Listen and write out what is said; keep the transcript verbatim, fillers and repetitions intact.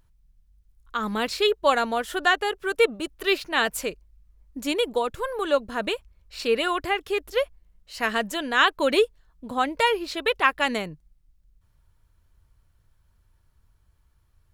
আমার সেই পরামর্শদাতার প্রতি বিতৃষ্ণা আছে, যিনি গঠনমূলকভাবে সেরে ওঠার ক্ষেত্রে সাহায্য না করেই ঘন্টার হিসেবে টাকা নেন।